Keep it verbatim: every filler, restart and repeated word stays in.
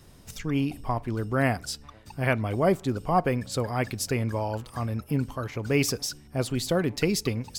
three popular brands. I had my wife do the popping so I could stay involved on an impartial basis. As we started tasting,